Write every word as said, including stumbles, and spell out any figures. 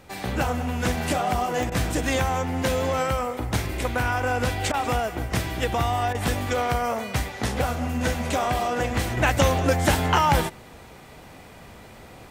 London calling to the underworld. Come out of the cupboard, you boys and girls. London calling, now don't look to us.